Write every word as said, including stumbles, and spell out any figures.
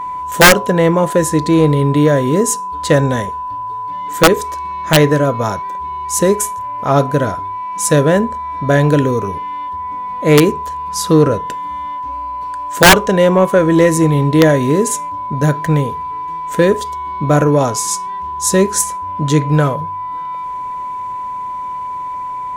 Fourth name of a city in India is Chennai. Fifth, Hyderabad. Sixth, Agra. Seventh, Bengaluru. Eighth, Surat. Fourth name of a village in India is Dhakni. Fifth, Barwas. Sixth, Jignav.